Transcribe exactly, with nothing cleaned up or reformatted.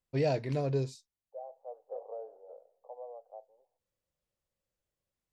Oh ja, genau das. Da schreibe ich auch, weil äh, komme aber gerade nicht.